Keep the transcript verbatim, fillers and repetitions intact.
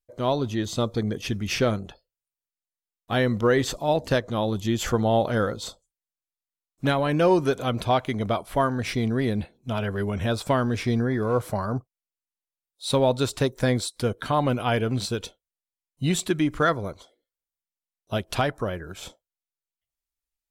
Technology is something that should be shunned. I embrace all technologies from all eras. Now, I know that I'm talking about farm machinery, and not everyone has farm machinery or a farm, so I'll just take things to common items that used to be prevalent, like typewriters.